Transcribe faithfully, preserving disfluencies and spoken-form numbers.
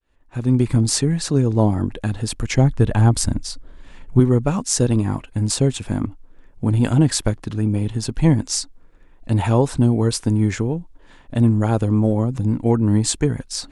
Having become seriously alarmed at his protracted absence, we were about setting out in search of him, when he unexpectedly made his appearance, in health no worse than usual, and in rather more than ordinary spirits.